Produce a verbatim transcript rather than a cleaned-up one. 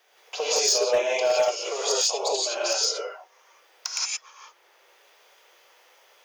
Please obey God, the first postmaster.